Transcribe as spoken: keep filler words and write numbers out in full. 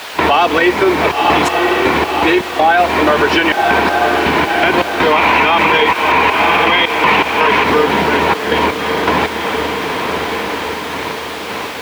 Bob Latham, Dave Lyle from our Virginia. I'd like to nominate Dwayne for the group.